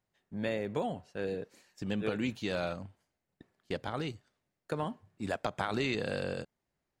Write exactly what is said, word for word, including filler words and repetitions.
Mais bon... C'est, c'est même euh... pas lui qui a, qui a parlé. Comment ? Il n'a pas parlé... Euh...